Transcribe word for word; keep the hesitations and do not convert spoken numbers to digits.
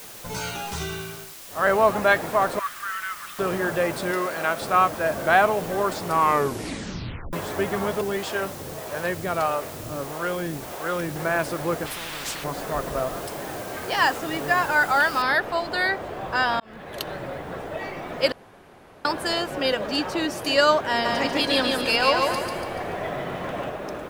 All right, welcome back to Foxhawk We're still here day two, and I've stopped at Battle Horse Knob. I'm speaking with Alicia, and they've got a, a really, really massive looking folder she wants to talk about. Yeah, so we've got our R M R folder. Um, it ounces made of D two steel and titanium scales.